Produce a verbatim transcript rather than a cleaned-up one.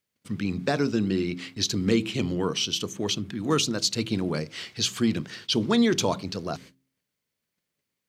from being better than me is to make him worse, is to force him to be worse, and that's taking away his freedom. So when you're talking to left